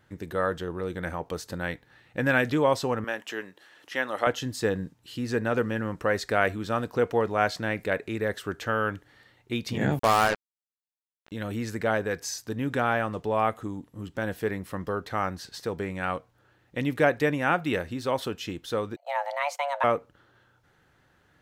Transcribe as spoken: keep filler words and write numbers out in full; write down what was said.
I think the guards are really going to help us tonight. And then I do also want to mention Chandler Hutchinson. He's another minimum price guy. He was on the clipboard last night, got eight X return, eighteen yeah. and five. You know, he's the guy that's the new guy on the block who who's benefiting from Bertans still being out. And you've got Denny Avdia. He's also cheap. So the, yeah, the nice thing about